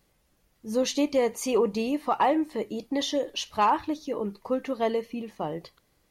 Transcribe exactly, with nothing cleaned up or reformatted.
So steht der C O D vor allem für ethnische, sprachliche und kulturelle Vielfalt.